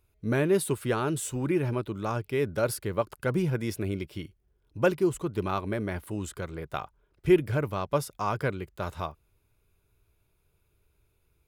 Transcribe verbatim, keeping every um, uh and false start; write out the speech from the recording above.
میں نے سفیان ثوری رحمۃ کے درس کے وقت کبھی حدیث نہیں لکھی بلکہ اس کو دماغ میں محفوظ کر لیتا، پھر گھر واپس آ کر لکھتا تھا۔